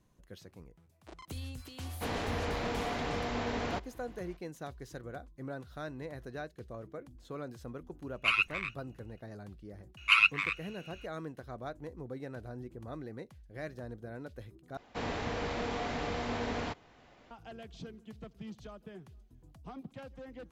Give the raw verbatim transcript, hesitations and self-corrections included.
कर सकेंगे। पाकिस्तान तहरीक इंसाफ के सरबराह इमरान खान ने एहतजाज के तौर पर सोलह दिसंबर को पूरा पाकिस्तान बंद करने का ऐलान किया है। उनका कहना था कि आम इंतखाबात में मुबैना धांधली के मामले में गैर जानिबदाराना तहकीकात। इलेक्शन की तफ्तीश चाहते हैं, हम कहते हैं कि